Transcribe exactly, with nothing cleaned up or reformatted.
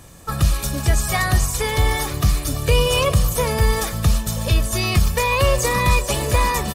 就像是第一次一起飞着爱情的